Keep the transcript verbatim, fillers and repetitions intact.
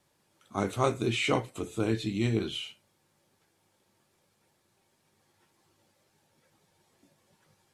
I've had this shop for thirty years.